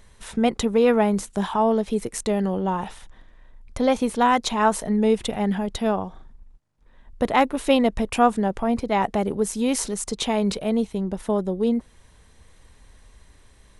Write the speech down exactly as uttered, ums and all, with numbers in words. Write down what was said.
meant to rearrange the whole of his external life, to let his large house and move to an hotel. But Agrafena Petrovna pointed out that it was useless to change anything before the wind.